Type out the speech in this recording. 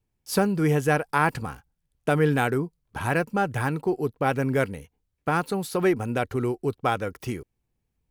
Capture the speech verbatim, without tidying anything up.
सन् दुई हजार आठमा तमिलनाडू भारतमा धानको उत्पादन गर्ने पाँचौँ सबैभन्दा ठुलो उत्पादक थियो।